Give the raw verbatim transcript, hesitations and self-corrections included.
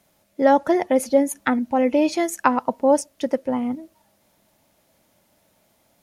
Local residents and politicians are opposed to the plan.